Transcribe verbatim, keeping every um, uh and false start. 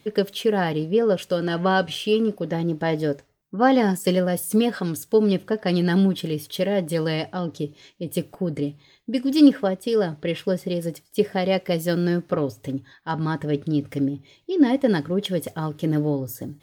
Только вчера ревела, что она вообще никуда не пойдет. Валя залилась смехом, вспомнив, как они намучились вчера, делая Алке эти кудри. Бигуди не хватило, пришлось резать втихаря казенную простынь, обматывать нитками и на это накручивать Алкины волосы.